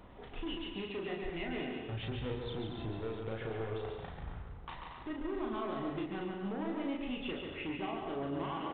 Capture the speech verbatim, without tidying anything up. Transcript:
Teach future veterinarians. She takes Sweet to those special words. But Lula Holland has become more than a teacher. She's also a model.